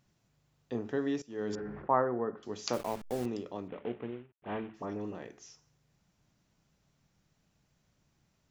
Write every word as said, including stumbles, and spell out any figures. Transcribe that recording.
In previous years, fireworks were set off only on the opening and final nights.